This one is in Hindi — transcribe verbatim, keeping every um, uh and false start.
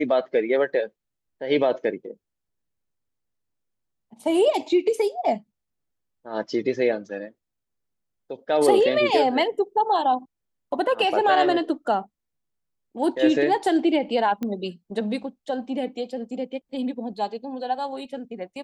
की बात करी है, बट सही बात करी है। सही है, चींटी सही है। हाँ, चींटी सही आंसर है। तुक्का सही बोलते हैं, ठीक है में उसे। मैंने तुक्का मारा। और पता है हाँ कैसे पता मारा है मैंने मुझे। तुक्का? वो चींटी कैसे? ना चलती रहती है रात में भी, जब भी कुछ चलती रहती है चलती रहती है, कहीं भी पहुंच जाती है, तो मुझे लगा वही चलती रहती है